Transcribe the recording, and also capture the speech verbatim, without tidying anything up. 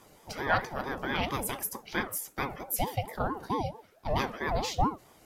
Dort wurde Riley sechster Platz beim Pacific Grand Prix in Nevada.